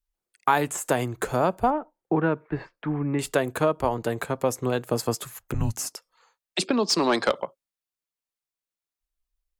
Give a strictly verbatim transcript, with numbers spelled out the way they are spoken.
Als dein Körper oder bist du nicht dein Körper und dein Körper ist nur etwas, was du f benutzt? Ich benutze nur meinen Körper.